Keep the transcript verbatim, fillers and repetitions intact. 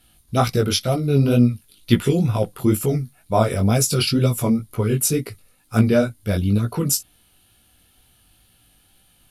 Nach der bestandenen Diplom-Hauptprüfung war er Meisterschüler von Poelzig an der Berliner Kunst.